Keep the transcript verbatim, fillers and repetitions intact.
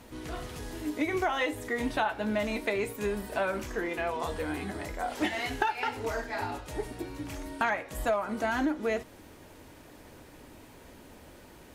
You can probably screenshot the many faces of Karina while doing her makeup. And, and workout. All right, so I'm done with